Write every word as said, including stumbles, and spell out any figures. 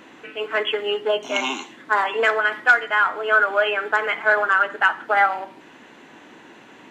country music, and uh, you know, when I started out, Leona Williams, I met her when I was about twelve.